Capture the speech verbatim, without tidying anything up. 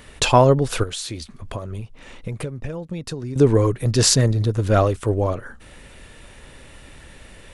Tolerable thirst seized upon me and compelled me to leave the road and descend into the valley for water.